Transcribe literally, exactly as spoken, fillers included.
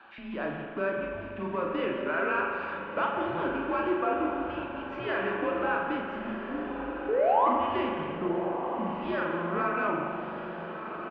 fi àyè gba ìjọba bẹ́ẹ̀ rárá. Bákan náà ni Wálé Balógun ní ibi tí Ààrẹ Bọ́lá Ahmed Tinubu orílẹ̀-èdè lọ kò ní àrùn rárá o.